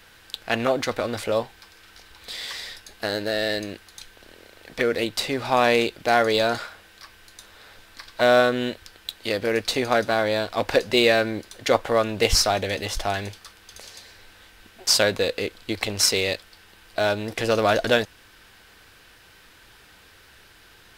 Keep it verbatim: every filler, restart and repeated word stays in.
and not drop it on the floor. And then build a too high barrier. Um, yeah, build a too high barrier. I'll put the um, dropper on this side of it this time, so that it, you can see it. Because um, otherwise, I don't.